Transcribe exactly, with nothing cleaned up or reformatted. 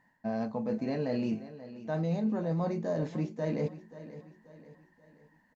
a competir en la elite. También el problema ahorita del freestyle es